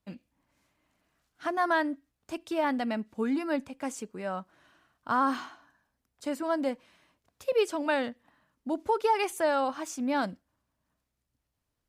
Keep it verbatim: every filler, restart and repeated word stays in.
하나만 택해야 한다면 볼륨을 택하시고요. 아, 죄송한데 티비 정말 못 포기하겠어요 하시면